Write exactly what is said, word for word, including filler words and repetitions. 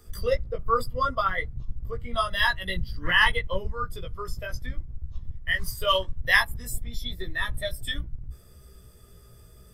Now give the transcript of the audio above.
click the first one by clicking on that and then drag it over to the first test tube. And so that's this species in that test tube.